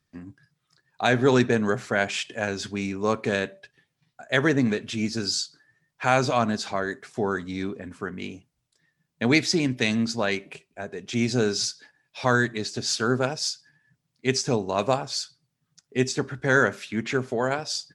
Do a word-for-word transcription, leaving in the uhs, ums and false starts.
I've really been refreshed as we look at everything that Jesus has on his heart for you and for me. And we've seen things like uh, that Jesus' heart is to serve us, it's to love us, it's to prepare a future for us,